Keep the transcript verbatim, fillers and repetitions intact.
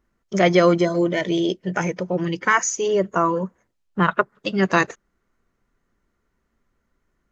nggak jauh-jauh dari entah itu komunikasi atau marketing atau